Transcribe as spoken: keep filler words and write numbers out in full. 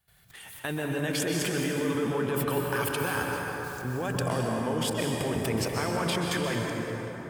And then the next thing is going to be a little bit more difficult after that. What are the most important things? I want you to